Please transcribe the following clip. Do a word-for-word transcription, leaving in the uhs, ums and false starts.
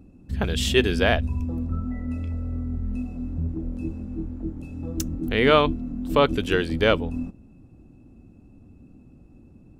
What kind of shit is that? There you go. Fuck the Jersey Devil.